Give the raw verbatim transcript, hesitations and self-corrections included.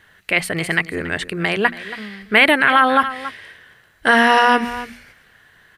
keissä, niin se näkyy myöskin meillä, meidän alalla. Öö,